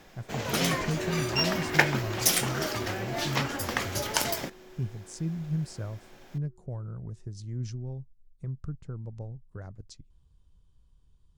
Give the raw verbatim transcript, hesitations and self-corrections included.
After taking various memoirs he had seated himself in a corner with his usual imperturbable gravity.